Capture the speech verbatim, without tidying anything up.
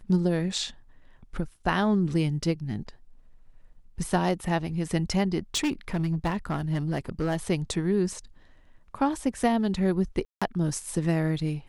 Mellersh, profoundly indignant, besides having his intended treat coming back on him like a blessing to roost, cross-examined her with the utmost severity.